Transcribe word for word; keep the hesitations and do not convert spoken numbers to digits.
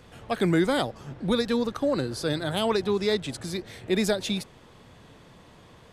I can move out. Will it do all the corners? And, and how will it do all the edges? Because it, it is actually